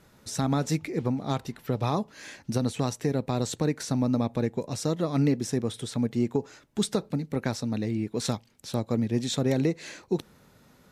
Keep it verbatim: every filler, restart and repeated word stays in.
सामाजिक एवं आर्थिक प्रभाव, जनस्वास्थ्य र पारस्परिक सम्बन्धमा परेको असर र अन्य विषयवस्तु समेटिएको पुस्तक पनि प्रकाशनमा ल्याइएको छ। सहकर्मी रेजी सर्यालले